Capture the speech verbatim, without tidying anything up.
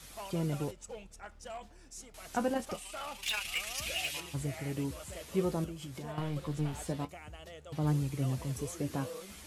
Tienebo. Aber let's go. A ze klidu. Život tam běží dál, jako by se vala někde na konci světa.